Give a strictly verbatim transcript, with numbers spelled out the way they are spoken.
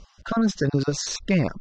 Coniston is a scam.